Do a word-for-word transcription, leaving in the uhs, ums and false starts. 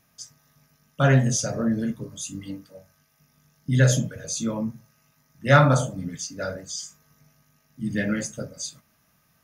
para el desarrollo del conocimiento y la superación de ambas universidades y de nuestra nación.